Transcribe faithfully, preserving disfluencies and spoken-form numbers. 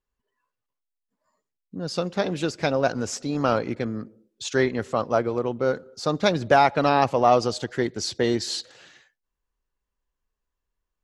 You know, sometimes just kind of letting the steam out, you can straighten your front leg a little bit. Sometimes backing off allows us to create the space